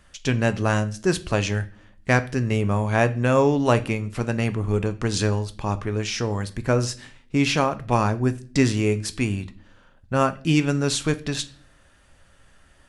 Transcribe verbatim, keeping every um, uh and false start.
To Ned Land's displeasure, Captain Nemo had no liking for the neighborhood of Brazil's populous shores because he shot by with dizzying speed. Not even the swiftest